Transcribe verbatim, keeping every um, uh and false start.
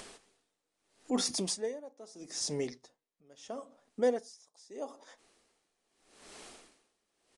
Ur tettmeslay ara aṭas deg tesmilt, maca mi ara tt-steqsiɣ